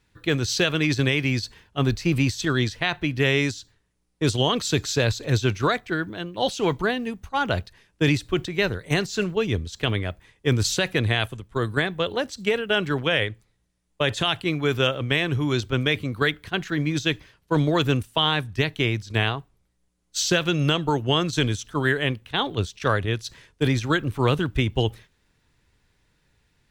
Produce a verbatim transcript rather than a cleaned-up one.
in the seventies and eighties on the T V series Happy Days, his long success as a director, and also a brand new product that he's put together. Anson Williams coming up in the second half of the program, but let's get it underway by talking with a, a man who has been making great country music for more than five decades now. Seven number ones in his career and countless chart hits that he's written for other people.